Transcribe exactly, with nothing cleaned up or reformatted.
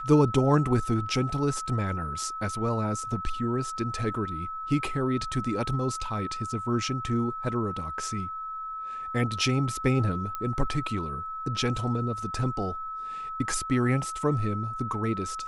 Though adorned with the gentlest manners, as well as the purest integrity, he carried to the utmost height his aversion to heterodoxy. And James Bainham, in particular, a gentleman of the Temple, experienced from him the greatest